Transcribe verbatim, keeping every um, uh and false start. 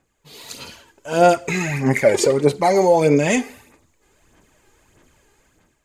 Uh, okay, so we'll just bang them all in there.